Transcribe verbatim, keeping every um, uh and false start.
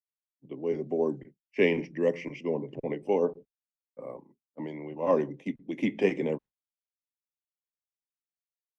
the way the board changed directions going to twenty-four. Um, I mean, we've already, we keep, we keep taking every